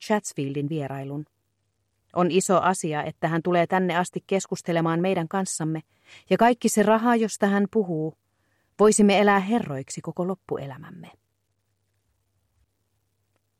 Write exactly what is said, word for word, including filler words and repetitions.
Chatsfieldin vierailun. On iso asia, että hän tulee tänne asti keskustelemaan meidän kanssamme, ja kaikki se raha, josta hän puhuu, voisimme elää herroiksi koko loppuelämämme.